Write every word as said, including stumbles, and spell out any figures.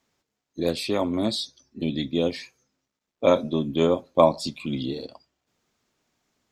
La chair mince ne dégage pas d'odeur particulière.